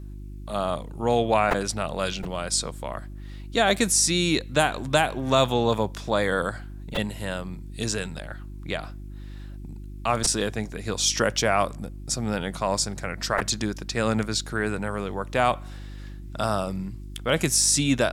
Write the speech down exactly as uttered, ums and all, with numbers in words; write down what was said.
uh, role-wise, not legend-wise so far. Yeah, I could see that that level of a player in him is in there. Yeah. Obviously, I think that he'll stretch out something that Nick Collison kind of tried to do at the tail end of his career that never really worked out. Um, but I could see that